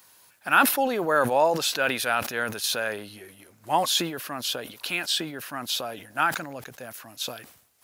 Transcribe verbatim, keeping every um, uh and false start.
And I'm fully aware of all the studies out there that say you, you won't see your front sight, you can't see your front sight, you're not going to look at that front sight.